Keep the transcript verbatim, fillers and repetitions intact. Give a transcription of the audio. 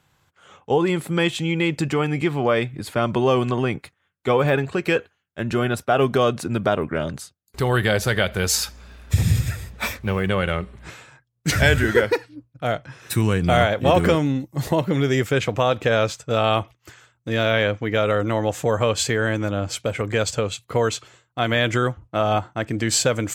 All the information you need to join the giveaway is found below in the link. Go ahead and click it and join us battle gods in the battlegrounds. Don't worry, guys. I got this. No, wait, no, I don't. Andrew, go. All right. Too late now. All right. You welcome welcome to the official podcast. Uh, yeah, we got our normal four hosts here and then a special guest host, of course. I'm Andrew. Uh, I can do seven